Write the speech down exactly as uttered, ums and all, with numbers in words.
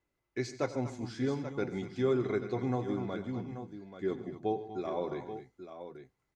Esta confusión permitió el retorno de Humayun, que ocupó Lahore.